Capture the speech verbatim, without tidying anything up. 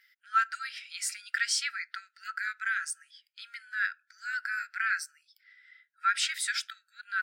Молодой, если не красивый, то благообразный. Именно благообразный. Вообще все что угодно